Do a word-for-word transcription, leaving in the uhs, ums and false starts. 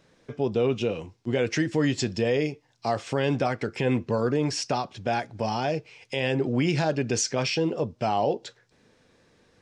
Dojo. We got a treat for you today. Our friend Doctor Ken Berding stopped back by, and we had a discussion about